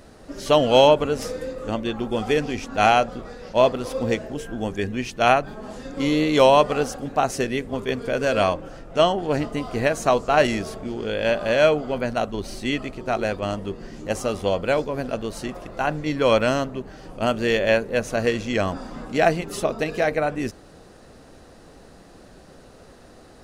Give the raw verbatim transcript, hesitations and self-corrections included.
São obras, vamos dizer, do governo do Estado, obras com recurso do governo do Estado e obras com parceria com o governo federal. Então a gente tem que ressaltar isso, que é, é o governador Cid que está levando essas obras, é o governador Cid que está melhorando, vamos dizer, essa região. E a gente só tem que agradecer.